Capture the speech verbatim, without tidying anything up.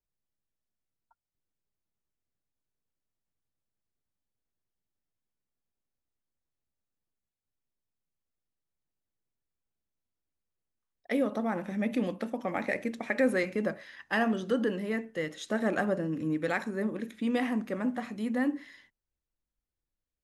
ايوه طبعا انا فاهماكي ومتفقه معاكي اكيد في حاجه زي كده. انا مش ضد ان هي ت- تشتغل ابدا، يعني بالعكس زي ما بقولك في مهن كمان تحديدا